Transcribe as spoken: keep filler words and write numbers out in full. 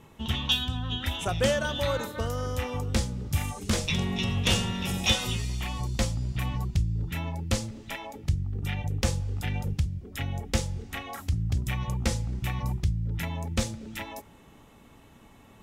Saber, amor e pão.